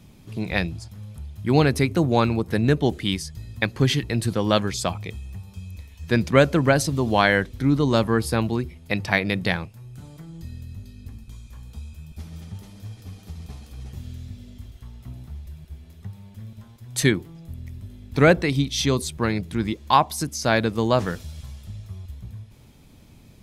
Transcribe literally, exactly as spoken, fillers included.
ends. You want to take the one with the nipple piece and push it into the lever socket. Then thread the rest of the wire through the lever assembly and tighten it down. two. Thread the heat shield spring through the opposite side of the lever.